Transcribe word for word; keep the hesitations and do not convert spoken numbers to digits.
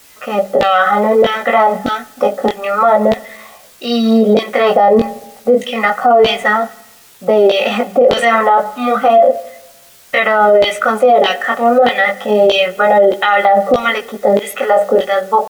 que trabajan en una granja de carne humana y le entregan desde una cabeza de, de, o sea, una mujer, pero es considerada carne humana, que, bueno, hablan cómo le quitan es que las cuerdas vocales